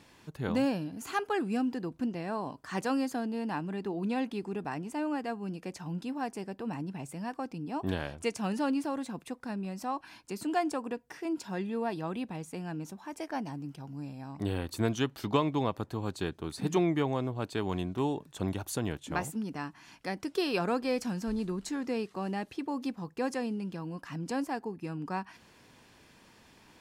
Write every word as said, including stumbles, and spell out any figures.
같아요. 네, 산불 위험도 높은데요. 가정에서는 아무래도 온열 기구를 많이 사용하다 보니까 전기 화재가 또 많이 발생하거든요. 네. 이제 전선이 서로 접촉하면서 이제 순간적으로 큰 전류와 열이 발생하면서 화재가 나는 경우예요. 예, 지난주에 불광동 아파트 화재, 또 세종병원 화재 원인도 전기 합선이었죠. 맞습니다. 그러니까 특히 여러 개의 전선이 노출돼 있거나 피복이 벗겨져 있는 경우 감전 사고 위험과